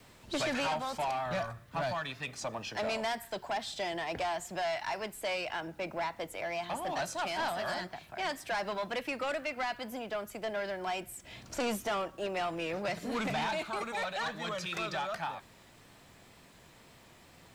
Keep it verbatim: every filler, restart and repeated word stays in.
You should like be how able far, to... Yeah, how right. far do you think someone should go? I mean, that's the question, I guess, but I would say um, Big Rapids area has oh, the best chance. Oh, it's not that far. Yeah, it's drivable, but if you go to Big Rapids and you don't see the Northern Lights, please don't email me with... Wood T V dot com.